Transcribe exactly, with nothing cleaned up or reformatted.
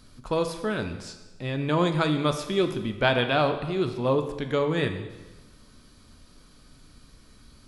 close friends, and knowing how you must feel to be batted out, he was loath to go in.